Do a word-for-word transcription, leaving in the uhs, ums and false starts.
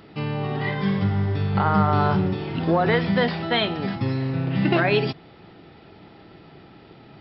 Uh, what is this thing? Right